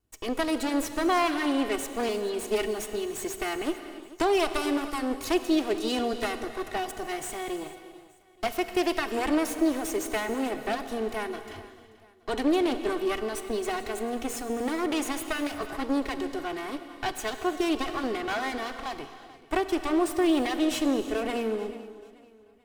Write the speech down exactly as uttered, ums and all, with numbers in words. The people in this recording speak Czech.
Intelligence pomáhají ve spojení s věrnostními systémy? To je tématem třetího dílu této podcastové série. Efektivita věrnostního systému je velkým tématem. Odměny pro věrnostní zákazníky jsou mnohdy ze strany obchodníka dotované a celkově jde o nemalé náklady. Proti tomu stojí navýšení prodejů